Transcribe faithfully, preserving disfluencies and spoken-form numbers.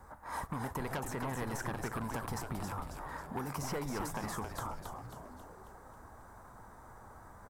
Mi mette le calze nere e le scarpe con i tacchi a spillo. Vuole che sia io a stare sotto.